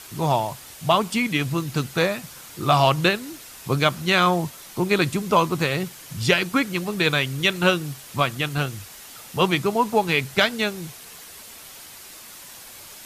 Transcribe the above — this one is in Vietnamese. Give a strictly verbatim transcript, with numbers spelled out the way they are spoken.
của họ. Báo chí địa phương thực tế là họ đến và gặp nhau, có nghĩa là chúng tôi có thể giải quyết những vấn đề này nhanh hơn và nhanh hơn. Bởi vì có mối quan hệ cá nhân